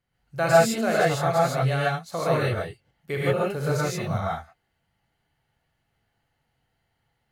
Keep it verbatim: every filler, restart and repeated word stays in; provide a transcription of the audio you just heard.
दासिम जाय समाज बिजोङा सावरायबाय बेफोर थोजासे नङा।